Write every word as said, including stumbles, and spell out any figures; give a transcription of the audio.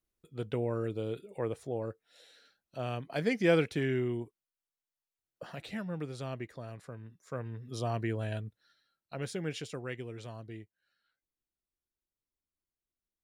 the door or the or the floor. Um, I think the other two, I can't remember the zombie clown from from Zombieland. I'm assuming it's just a regular zombie.